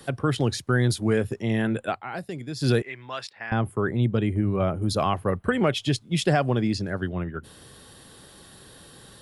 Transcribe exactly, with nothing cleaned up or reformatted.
had personal experience with, and I think this is a, a must-have for anybody who uh, who's off-road. Pretty much just you should have one of these in every one of your